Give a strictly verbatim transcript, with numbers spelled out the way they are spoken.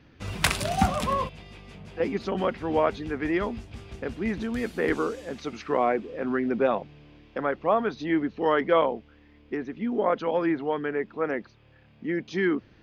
Thank you so much for watching the video, and please do me a favor and subscribe and ring the bell. And my promise to you before I go is if you watch all these one minute clinics, you too